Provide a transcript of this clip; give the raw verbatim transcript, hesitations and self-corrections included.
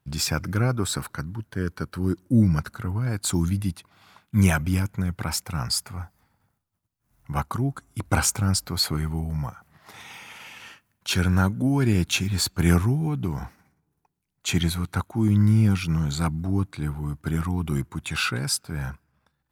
пятьдесят градусов, как будто это твой ум открывается увидеть необъятное пространство вокруг и пространство своего ума. Черногория через природу, через вот такую нежную, заботливую природу и путешествие